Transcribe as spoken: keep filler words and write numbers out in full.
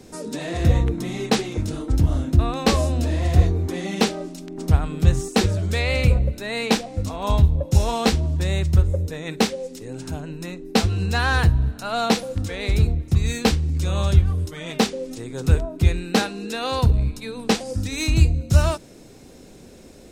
Let me be the one. Oh, let me. Promises made, they all want paper thin. Still, honey, I'm not afraid to call your friend. Take a look and I know you see the